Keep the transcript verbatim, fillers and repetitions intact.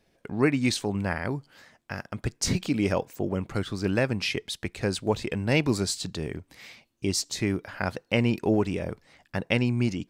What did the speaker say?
Really useful now, uh, and particularly helpful when Pro Tools eleven ships, because what it enables us to do is to have any audio and any MIDI